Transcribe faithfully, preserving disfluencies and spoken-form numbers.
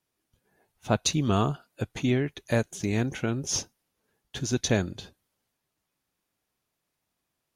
Fatima appeared at the entrance to the tent.